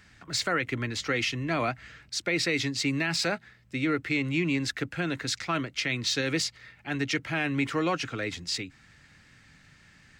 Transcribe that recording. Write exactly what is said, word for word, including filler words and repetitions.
Atmospheric Administration NOAA, Space Agency NASA, the European Union's Copernicus Climate Change Service, and the Japan Meteorological Agency.